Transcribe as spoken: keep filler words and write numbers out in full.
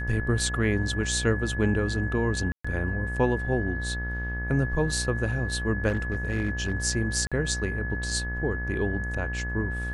paper screens which serve as windows and doors in Japan were full of holes, and the posts of the house were bent with age and seemed scarcely able to support the old thatched roof.